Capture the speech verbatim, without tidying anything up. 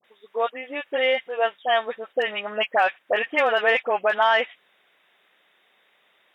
uz godinu jutri, da ćemo biti s treningom nekak. Recimo da bi rekao banalist,